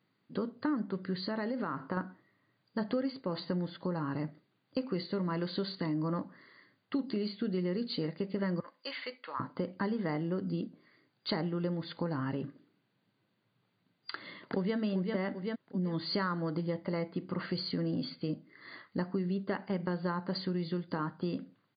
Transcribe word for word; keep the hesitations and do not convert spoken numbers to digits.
tanto più sarà elevata la tua risposta muscolare, e questo ormai lo sostengono tutti gli studi e le ricerche che vengono effettuate a livello di cellule muscolari. Ovviamente, ovvia, non siamo degli atleti professionisti, la cui vita è basata su risultati